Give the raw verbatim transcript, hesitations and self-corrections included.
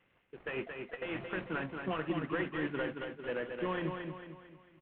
to say, hey, Princeton, I just want to give you the great news that I, that I joined